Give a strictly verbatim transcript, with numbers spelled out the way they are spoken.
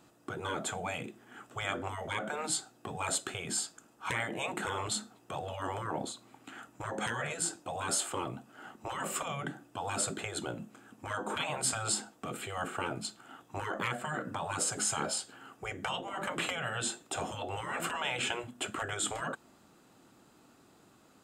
but not to wait. We have more weapons, but less peace. Higher incomes, but lower morals. More parties, but less fun. More food, but less appeasement. More acquaintances, but fewer friends. More effort, but less success. We build more computers to hold more information, to produce more